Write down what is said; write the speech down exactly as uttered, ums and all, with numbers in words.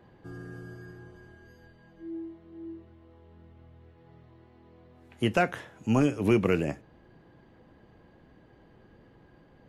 Итак, мы выбрали